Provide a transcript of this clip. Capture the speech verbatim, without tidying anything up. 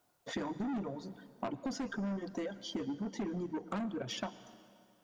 Fait en deux mille onze par le Conseil communautaire qui avait voté le niveau un de la charte.